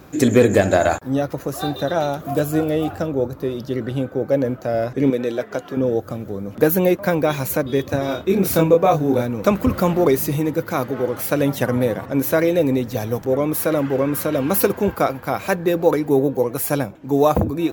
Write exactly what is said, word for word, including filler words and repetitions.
tilber gandara nya ka fosin tara gazingai kango gata igirbi hin ko gananta irmene lakatuno kangono gazingai kanga hasadde ta in samba ba hurano tam kul kambore se hiniga ka go salan charmera an sare ne ne jalo borom salam borom salam masal kun ka ka hadde bore go go go salam go wafu gi